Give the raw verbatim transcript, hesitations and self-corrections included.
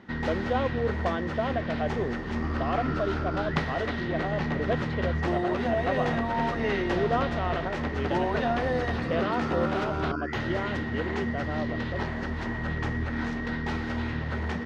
तञ्जावूर् पाञ्चालकः तु पारम्परिकः भारतीयः बृहच्छिरस्कः अथवा मूलाकारः क्रीडनकः टेराकोटा सामग्र्या निर्मितः वर्तते।